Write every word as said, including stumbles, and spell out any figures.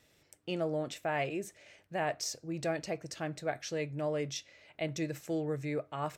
in a launch phase that we don't take the time to actually acknowledge and do the full review after